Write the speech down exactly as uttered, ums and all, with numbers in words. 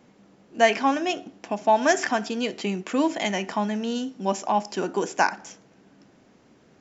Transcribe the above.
the economic performance continued to improve and the economy was off to a good start